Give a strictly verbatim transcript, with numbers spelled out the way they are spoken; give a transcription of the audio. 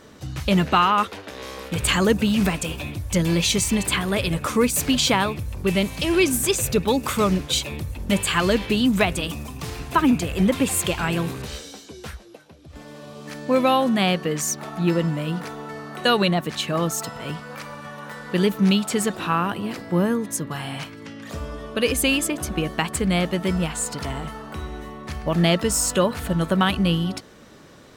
In a bar, Nutella Be Ready. Delicious Nutella in a crispy shell with an irresistible crunch. Nutella Be Ready. Find it in the biscuit aisle. We're all neighbours, you and me, though we never chose to be. We live metres apart, yet worlds away. But it's easy to be a better neighbour than yesterday. One neighbour's stuff another might need.